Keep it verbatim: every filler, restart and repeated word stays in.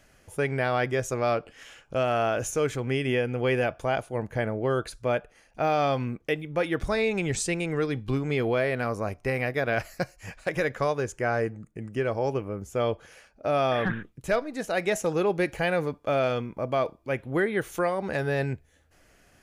thing now, I guess, about uh, social media and the way that platform kind of works. But um, and but your playing and your singing really blew me away, and I was like, dang, I gotta I gotta call this guy and, and get a hold of him. So um, tell me just, I guess, a little bit kind of um, about like where you're from, and then